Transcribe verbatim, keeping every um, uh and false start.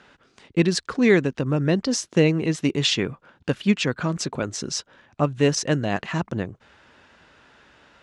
It is clear that the momentous thing is the issue, the future consequences of this and that happening.